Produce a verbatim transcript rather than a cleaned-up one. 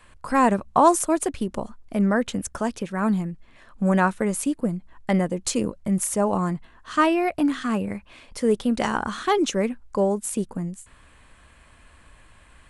crowd of all sorts of people and merchants collected round him. One offered a sequin, another two, and so on, higher and higher, till they came to a hundred gold sequins.